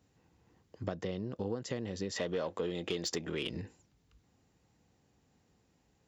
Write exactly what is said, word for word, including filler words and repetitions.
But then Owen Sand has this habit of going against the grain.